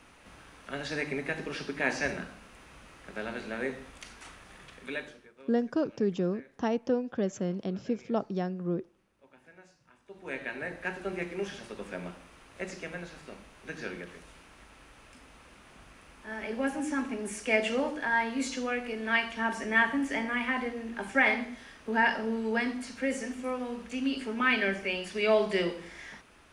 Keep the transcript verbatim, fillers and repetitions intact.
αν σε διακινεί κάτι προσωπικά εσένα. Καταλάβες, δηλαδή, βλέπεις ότι εδώ... Lengkok tujuh, Tai Tung Crescent and Fifth Lok Yang Road. Ο καθένας αυτό που έκανε, κάτι τον διακινούσε σε αυτό το θέμα. Έτσι και εμένα σε αυτό. Δεν ξέρω γιατί. Uh, it wasn't something scheduled. I used to work in nightclubs in Athens, and I had an, a friend who, ha who went to prison for, for minor things. We all do.